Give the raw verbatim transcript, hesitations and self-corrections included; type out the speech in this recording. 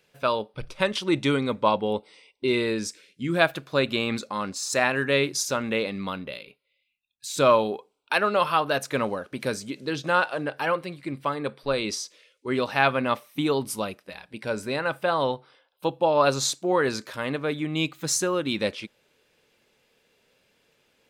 F L potentially doing a bubble is you have to play games on Saturday, Sunday, and Monday. So I don't know how that's going to work because you, there's not, an, I don't think you can find a place where you'll have enough fields like that because the N F L, football as a sport is kind of a unique facility that you